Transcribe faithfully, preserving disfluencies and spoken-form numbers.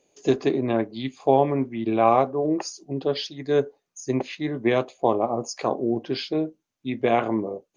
Getestete Energieformen wie Ladungsunterschiede sind viel wertvoller als chaotische wie Wärme.